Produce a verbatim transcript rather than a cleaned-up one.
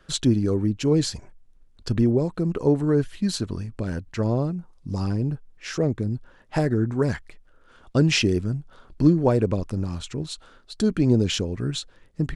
studio rejoicing, to be welcomed over effusively by a drawn, lined, shrunken, haggard wreck, unshaven, blue-white about the nostrils, stooping in the shoulders, and